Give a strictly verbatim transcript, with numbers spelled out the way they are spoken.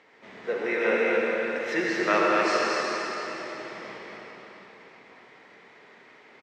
that we were enthused about myself.